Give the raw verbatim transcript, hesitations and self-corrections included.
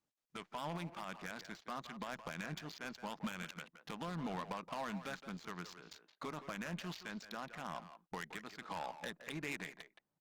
The following podcast is sponsored by Financial Sense Wealth Management. To learn more about our investment services, go to financial sense dot com or give us a call at eight eight eight,